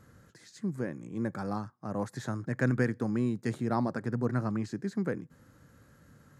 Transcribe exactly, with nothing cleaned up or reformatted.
Τι συμβαίνει, είναι καλά, αρρώστησαν, έκανε περιτομή και έχει ράματα και δεν μπορεί να γαμίσει, τι συμβαίνει?